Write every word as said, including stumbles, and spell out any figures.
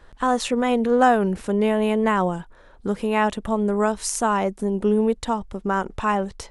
Alice remained alone for nearly an hour, looking out upon the rough sides and gloomy top of Mount Pilot.